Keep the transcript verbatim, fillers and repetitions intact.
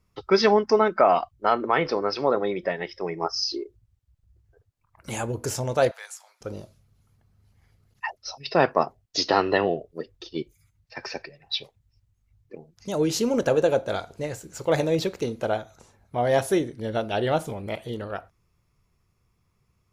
食事ほんとなんか、なん、毎日同じものでもいいみたいな人もいますし、いや、僕そのタイプです、本当に。そういう人はやっぱ時短でもう思いっきりサクサクやりましょう。でも、いや、美味しいもの食べたかったら、ね、そそこら辺の飲食店に行ったら、まあ安い値段でありますもんね、いいのが。